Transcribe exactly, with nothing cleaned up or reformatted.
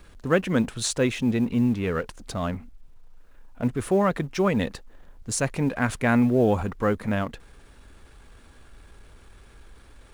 The regiment was stationed in India at the time, and before I could join it, the Second Afghan War had broken out.